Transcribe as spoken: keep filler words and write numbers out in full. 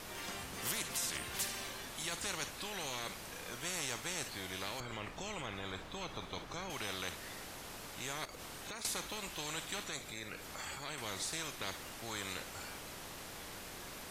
Vitsit. Ja tervetuloa V- ja V-tyylillä ohjelman kolmannelle tuotantokaudelle. Ja tässä tuntuu nyt jotenkin aivan siltä, kuin